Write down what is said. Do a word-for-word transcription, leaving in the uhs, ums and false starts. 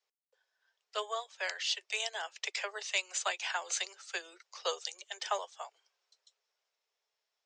The welfare should be enough to cover things like housing, food, clothing, and telephone.